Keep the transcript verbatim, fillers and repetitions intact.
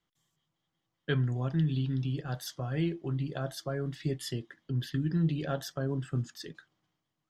Im Norden liegen die A zwei und die A zweiundvierzig, im Süden die A zweiundfünfzig.